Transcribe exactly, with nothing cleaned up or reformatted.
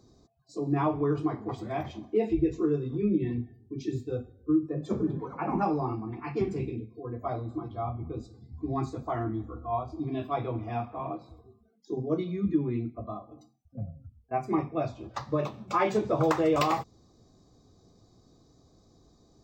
So now where's my course of action? If he gets rid of the union, which is the group that took him to court, I don't have a lot of money. I can't take him to court if I lose my job because he wants to fire me for cause, even if I don't have cause. So what are you doing about it? That's my question. But I took the whole day off.